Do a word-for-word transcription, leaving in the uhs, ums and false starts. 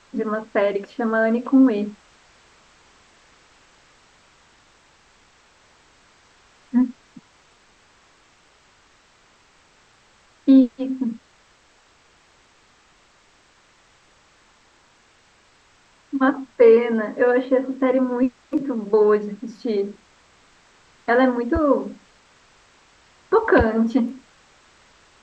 de uma série que chama Anne com E. Hum. E uma pena, eu achei essa série muito, muito boa de assistir. Ela é muito tocante.